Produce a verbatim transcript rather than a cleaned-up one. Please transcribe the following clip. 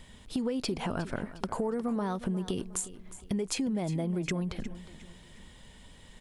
He waited, however, a quarter of a mile from the gates, and the two men then rejoined him.